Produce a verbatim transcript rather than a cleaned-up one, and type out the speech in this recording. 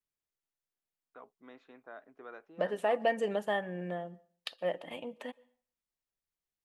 طب ماشي، انت انت بدأتيها بس امتى؟ ساعات بنزل مثلا. بدأتها امتى؟